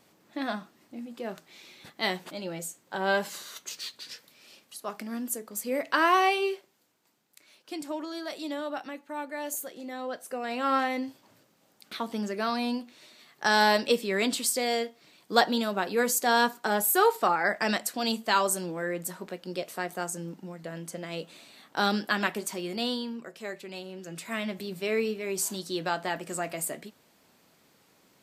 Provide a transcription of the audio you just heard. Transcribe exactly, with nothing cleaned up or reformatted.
Oh, there we go. Uh, anyways, uh, just walking around in circles here. I can totally let you know about my progress, let you know what's going on, how things are going. Um, if you're interested, let me know about your stuff. Uh, so far, I'm at twenty thousand words. I hope I can get five thousand more done tonight. Um, I'm not going to tell you the name or character names. I'm trying to be very, very sneaky about that because, like I said, people